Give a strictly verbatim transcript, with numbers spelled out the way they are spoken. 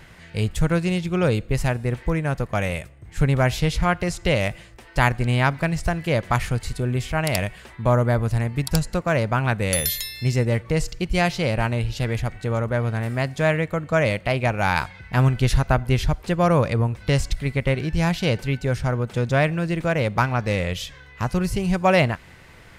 এই ছোট জিনিসগুলোই পেসারদের পরিণত করে। শনিবার শেষ হওয়া টেস্টে চার দিনে আফগানিস্তানকে পাঁচশো ছেচল্লিশ রানের বড় ব্যবধানে বিধ্বস্ত করে বাংলাদেশ। নিজেদের টেস্ট ইতিহাসে রানের হিসাবে সবচেয়ে বড় ব্যবধানে ম্যাচ জয়ের রেকর্ড করে টাইগাররা। এমনকি শতাব্দীর সবচেয়ে বড় এবং টেস্ট ক্রিকেটের ইতিহাসে তৃতীয় সর্বোচ্চ জয়ের নজির করে বাংলাদেশ। হাথুরু সিংহে বলেন,